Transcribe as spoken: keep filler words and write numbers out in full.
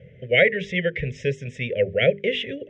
Wide receiver consistency a route issue